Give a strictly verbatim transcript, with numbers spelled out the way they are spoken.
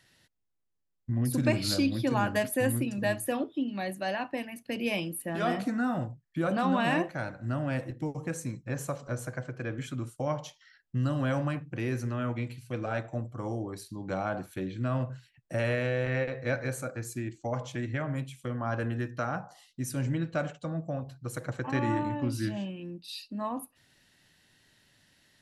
Muito Super lindo, é chique muito lá. lindo, Deve ser assim, muito deve lindo. ser um rim, mas vale a pena a experiência, Pior né? que não, pior que Não não é, é? cara, não é, E porque assim, essa, essa cafeteria Vista do Forte não é uma empresa, não é alguém que foi lá e comprou esse lugar e fez, não, é, é- essa, esse forte aí realmente foi uma área militar e são os militares que tomam conta dessa cafeteria, Ai, inclusive. gente. Nossa.